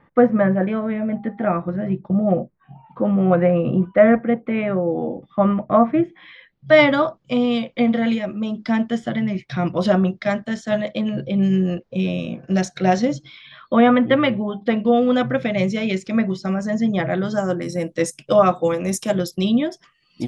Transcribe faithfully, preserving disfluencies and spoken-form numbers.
pues me han salido obviamente trabajos así como, como de intérprete o home office, pero eh, en realidad me encanta estar en el campo, o sea, me encanta estar en, en, eh, las clases. Obviamente me gu- tengo una preferencia y es que me gusta más enseñar a los adolescentes o a jóvenes que a los niños,